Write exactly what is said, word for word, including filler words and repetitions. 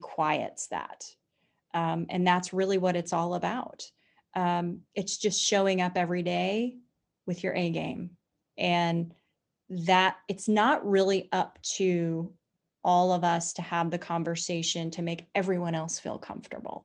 quiets that. Um, and that's really what it's all about. Um, it's just showing up every day with your A game. And that it's not really up to all of us to have the conversation to make everyone else feel comfortable.